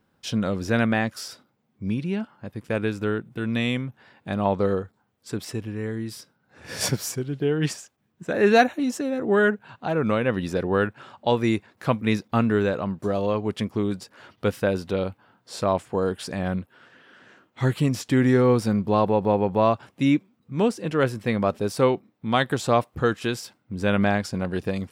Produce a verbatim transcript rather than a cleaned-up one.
of ZeniMax Media, I think that is their, their name, and all their subsidiaries. Subsidiaries? Is that, is that how you say that word? I don't know. I never use that word. All the companies under that umbrella, which includes Bethesda, Softworks, and Arcane Studios, and blah, blah, blah, blah, blah. The most interesting thing about this, so Microsoft purchased ZeniMax and everything